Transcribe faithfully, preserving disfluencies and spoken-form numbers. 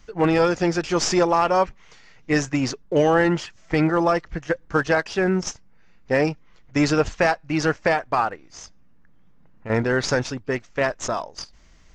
one of the other things that you'll see a lot of is these orange finger-like proje projections. Okay, these are the fat. These are fat bodies, and they're essentially big fat cells.